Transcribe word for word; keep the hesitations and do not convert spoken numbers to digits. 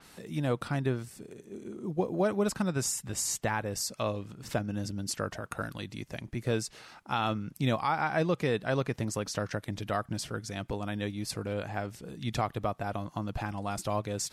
you know, kind of what what what is kind of the the status of feminism in Star Trek currently? Do you think? Because um, you know, I, I look at I look at things like Star Trek Into Darkness, for example, and I know you sort of have you talked about that on, on the panel last August.